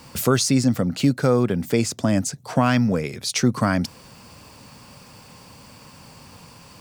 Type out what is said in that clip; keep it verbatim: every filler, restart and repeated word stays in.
The first season from Q Code and Faceplant's Crime Waves, True Crime.